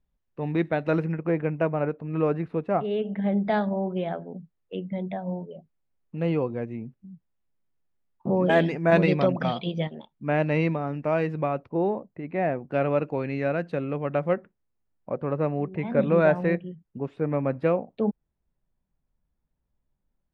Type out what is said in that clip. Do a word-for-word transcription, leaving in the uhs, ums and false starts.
तुम भी पैंतालीस मिनट को एक घंटा बना रहे हो, तुमने लॉजिक सोचा? एक घंटा हो गया वो। एक घंटा हो गया। नहीं हो गया जी। हो मैं गया। नहीं, मैं नहीं मुझे तो अब मानता। घर ही जाना है। मैं नहीं मानता इस बात को। ठीक है, घर वर कोई नहीं जा रहा, चल लो फटाफट। और थोड़ा सा मूड ठीक मैं कर नहीं लो, ऐसे जाऊंगी। गुस्से में मत जाओ। तुम